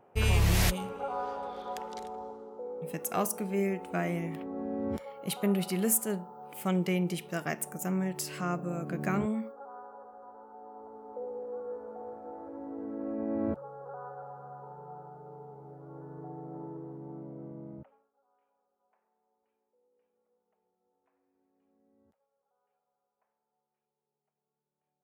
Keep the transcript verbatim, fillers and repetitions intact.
Ich habe jetzt ausgewählt, weil ich bin durch die Liste von denen, die ich bereits gesammelt habe, gegangen.